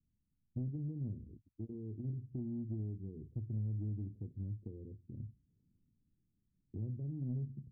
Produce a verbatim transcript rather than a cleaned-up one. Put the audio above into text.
Uygun değil mi? Ee, Urfa'yı göre, tapınağı göre bir tapınak da var aslında. Ya ben Mesut